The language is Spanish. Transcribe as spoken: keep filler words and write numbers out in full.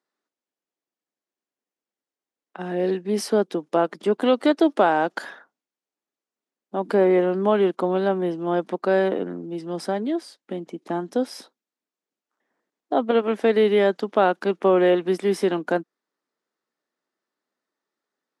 A Elvis o a Tupac. Yo creo que a Tupac, aunque debieron morir como en la misma época, en los mismos años, veintitantos. No, pero preferiría a Tupac, el pobre Elvis lo hicieron cantar.